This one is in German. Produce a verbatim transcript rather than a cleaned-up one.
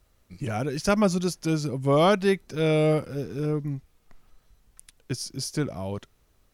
Ja, ich sag mal so, das, das Verdict äh, äh, ist, ist still out.